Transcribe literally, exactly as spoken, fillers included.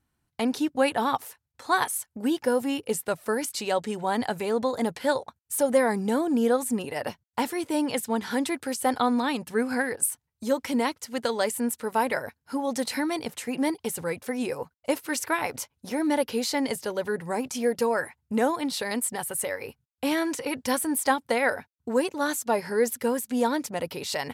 and keep weight off. Plus, Wegovy is the first G L P one available in a pill, so there are no needles needed. Everything is one hundred percent online through Hers. You'll connect with a licensed provider who will determine if treatment is right for you. If prescribed, your medication is delivered right to your door. No insurance necessary. And it doesn't stop there. Weight loss by Hers goes beyond medication